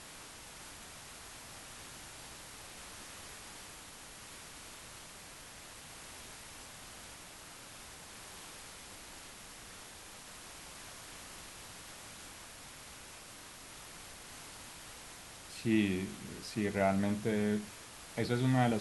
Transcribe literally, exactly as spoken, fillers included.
Sí, sí, realmente eso es una de las